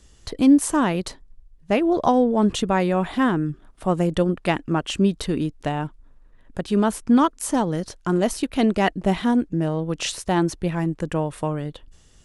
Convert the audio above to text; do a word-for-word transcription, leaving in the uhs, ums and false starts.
Inside, they will all want to buy your ham, for they don't get much meat to eat there. But you must not sell it unless you can get the hand mill which stands behind the door for it.